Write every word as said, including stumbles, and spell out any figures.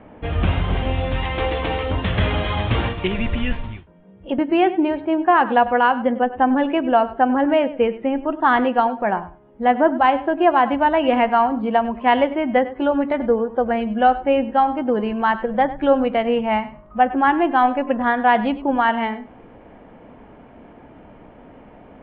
ABPS news team का अगला पड़ाव जनपद संभल के ब्लॉक संभल में स्थित सिंहपुर साहनी गांव पड़ा। लगभग बाईस सौ की आबादी वाला यह गांव जिला मुख्यालय से दस किलोमीटर दूर, तो वहीं ब्लॉक से इस गांव की दूरी मात्र दस किलोमीटर ही है। वर्तमान में गांव के प्रधान राजीव कुमार हैं।